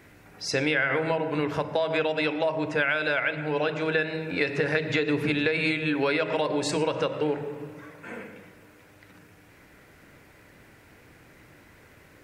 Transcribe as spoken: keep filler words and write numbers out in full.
سمع عمر بن الخطاب رضي الله تعالى عنه رجلا يتهجد في الليل ويقرأ سورة الطور،